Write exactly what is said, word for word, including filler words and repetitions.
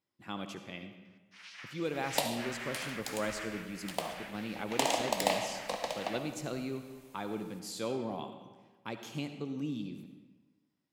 how much you're paying. If you would have asked me this question before I started using Rocket Money, I would have said yes, but let me tell you, I would have been so wrong. I can't believe